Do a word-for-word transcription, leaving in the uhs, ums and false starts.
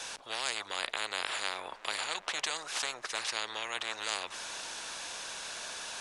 Why, my Anna, how? I hope you don't think that I'm already in love.